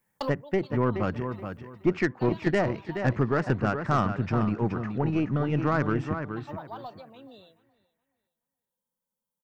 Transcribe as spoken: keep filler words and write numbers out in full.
that fit your budget. Get your quote today at Progressive dot com to join the over twenty-eight million drivers